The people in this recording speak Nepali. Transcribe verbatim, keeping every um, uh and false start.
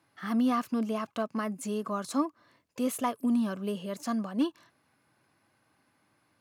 हामी आफ्नो ल्यापटपमा जे गर्छौँ त्यसलाई उनीहरूले हेर्छन् भनी